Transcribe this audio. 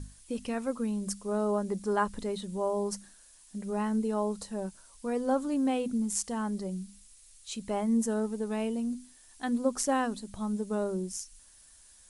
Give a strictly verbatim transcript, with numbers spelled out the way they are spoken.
Thick evergreens grow on the dilapidated walls, and round the altar where a lovely maiden is standing. She bends over the railing and looks out upon the rose.